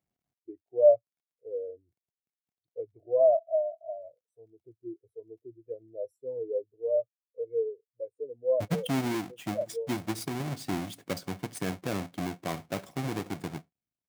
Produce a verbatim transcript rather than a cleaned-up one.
c'est quoi euh, a droit à, à son, auto, son autodétermination et a le droit, aurait, ben selon moi... Tu, tu dis deux secondes, c'est juste parce qu'en fait c'est un terme qui ne parle pas trop de la